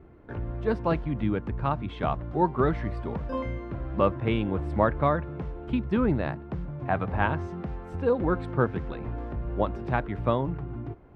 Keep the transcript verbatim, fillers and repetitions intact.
just like you do at the coffee shop or grocery store. Love paying with SmartCard? Keep doing that. Have a pass? Still works perfectly. Want to tap your phone?